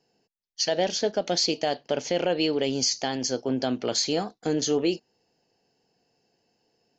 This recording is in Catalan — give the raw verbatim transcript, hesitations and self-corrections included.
Saber-se capacitat per fer reviure instants de contemplació ens ubica